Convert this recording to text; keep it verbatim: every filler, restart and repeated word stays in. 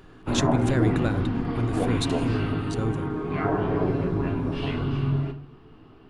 I shall be very glad when the first hearing is over.